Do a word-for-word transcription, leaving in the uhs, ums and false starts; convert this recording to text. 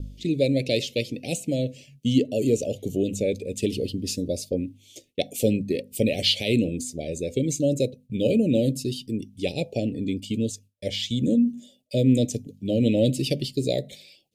Titel werden wir gleich sprechen. Erstmal, wie ihr es auch gewohnt seid, erzähle ich euch ein bisschen was vom, ja, von der, von der Erscheinungsweise. Der Film ist neunzehnhundertneunundneunzig in Japan in den Kinos erschienen. Ähm, neunzehnhundertneunundneunzig habe ich gesagt.